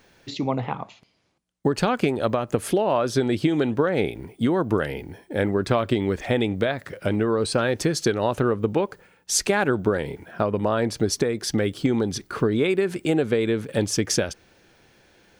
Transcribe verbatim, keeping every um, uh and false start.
you want to have. We're talking about the flaws in the human brain, your brain, and we're talking with Henning Beck, a neuroscientist and author of the book Scatterbrain: How the Mind's Mistakes Make Humans Creative, Innovative, and Successful.